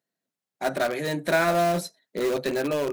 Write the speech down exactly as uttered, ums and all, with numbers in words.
a través de entradas, eh, obtener lo,